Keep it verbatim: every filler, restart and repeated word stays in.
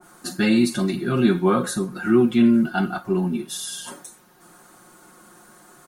It is based on the earlier works of Herodian and Apollonius.